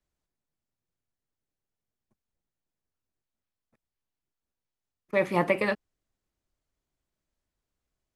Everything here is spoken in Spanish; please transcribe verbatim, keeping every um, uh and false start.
Pues fíjate que